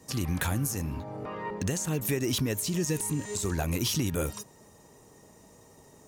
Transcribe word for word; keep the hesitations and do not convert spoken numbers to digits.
Leben keinen Sinn. Deshalb werde ich mir Ziele setzen, solange ich lebe.